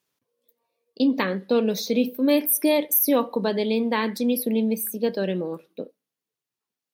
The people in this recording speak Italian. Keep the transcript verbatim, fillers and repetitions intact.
Intanto lo sceriffo Metzger si occupa delle indagini sull'investigatore morto.